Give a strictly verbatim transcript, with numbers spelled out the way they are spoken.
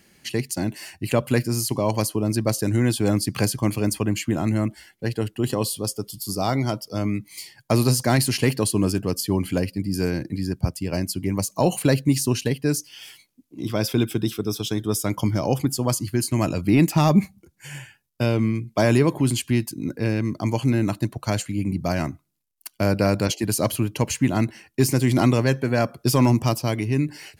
schlecht sein. Ich glaube, vielleicht ist es sogar auch was, wo dann Sebastian Hoeneß, wir werden uns die Pressekonferenz vor dem Spiel anhören, vielleicht auch durchaus was dazu zu sagen hat. Ähm, also das ist gar nicht so schlecht, aus so einer Situation vielleicht in diese, in diese Partie reinzugehen. Was auch vielleicht nicht so schlecht ist, ich weiß, Philipp, für dich wird das wahrscheinlich, du wirst sagen, komm, hör auf mit sowas, ich will es nur mal erwähnt haben. Ähm, Bayer Leverkusen spielt ähm, am Wochenende nach dem Pokalspiel gegen die Bayern. Äh, da, da steht das absolute Topspiel an. Ist natürlich ein anderer Wettbewerb, ist auch noch ein paar Tage hin.